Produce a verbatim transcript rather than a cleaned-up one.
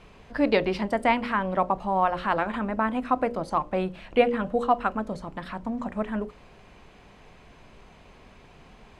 คือเดี๋ยวดิฉันจะแจ้งทางรปภ.แล้วค่ะแล้วก็ทางแม่บ้านให้เข้าไปตรวจสอบไปเรียกทางผู้เข้าพักมาตรวจสอบนะคะต้องขอโทษทางลูก